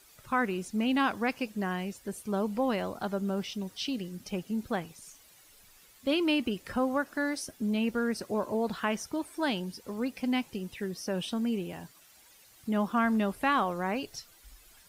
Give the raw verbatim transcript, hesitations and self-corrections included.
parties may not recognize the slow boil of emotional cheating taking place. They may be coworkers, neighbors, or old high school flames reconnecting through social media. No harm, no foul, right?